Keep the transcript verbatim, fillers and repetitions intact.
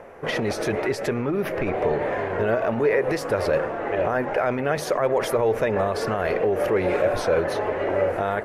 Is to is to move people, you know, and we, this does it. Yeah. I I mean I, I watched the whole thing last night, all three episodes. Uh,